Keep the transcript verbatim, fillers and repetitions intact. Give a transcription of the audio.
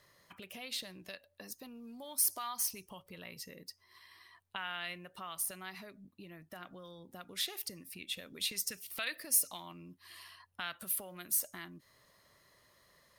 application that has been more sparsely populated uh, in the past, and I hope you know that will that will shift in the future, which is to focus on uh, performance and